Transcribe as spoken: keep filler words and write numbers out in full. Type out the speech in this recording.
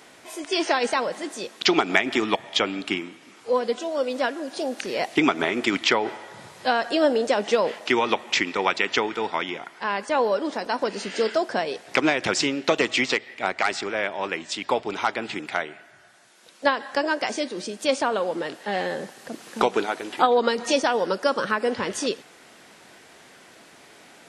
是介紹一下我自己。中文名叫陸俊劍。我的中文名叫陸俊傑。英文名叫 Joe。呃，英文名叫 Joe。叫我陸傳道或者 Joe 都可以啊。啊、呃，叫我陸傳道或者是 Joe 都可以。咁咧，頭先多謝主席啊介紹咧，我嚟自哥本哈根團契。那剛剛感謝主席介紹了我們，呃，哥本哈根團。呃，我們介紹了我們哥本哈根團契。